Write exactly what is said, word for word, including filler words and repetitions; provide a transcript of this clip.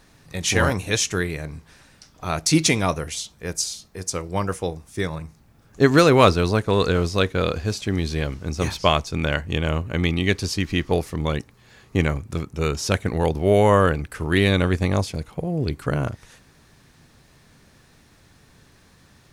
and sharing right. history and uh, teaching others. It's it's a wonderful feeling. It really was. It was like a it was like a history museum in some yes. spots in there. You know, I mean, you get to see people from like, you know, the the Second World War and Korea and everything else. You're like, holy crap.